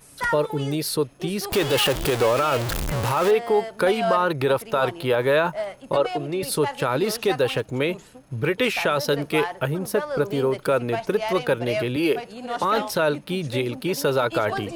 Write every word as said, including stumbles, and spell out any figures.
और उन्नीस सौ तीस के दशक के दौरान भावे को कई बार गिरफ्तार किया गया और उन्नीस सौ चालीस के दशक में ब्रिटिश शासन के अहिंसक प्रतिरोध का नेतृत्व करने के लिए पाँच साल की जेल की सजा काटी।